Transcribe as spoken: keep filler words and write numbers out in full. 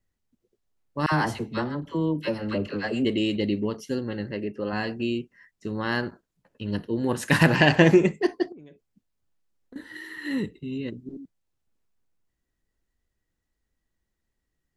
Wah, asik banget tuh. Pengen balik lagi jadi jadi bocil mainin kayak gitu lagi. Cuman ingat umur sekarang. Ingat. Iya.